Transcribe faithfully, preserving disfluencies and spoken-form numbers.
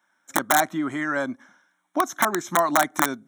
Let's get back to you here. And what's Kirby Smart like to